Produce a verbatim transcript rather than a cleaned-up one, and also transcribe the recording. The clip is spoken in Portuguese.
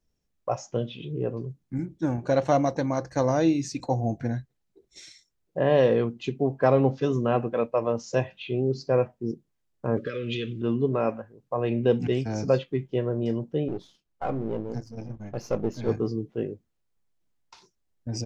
bastante dinheiro, né? Então, o cara faz matemática lá e se corrompe, né? É, eu, tipo, o cara não fez nada, o cara tava certinho, os caras fiz- arrancaram dinheiro dele do nada. Eu falei, ainda bem que Exato, cidade pequena minha não tem isso. A minha, né? Vai exatamente. saber se É, outras não tem.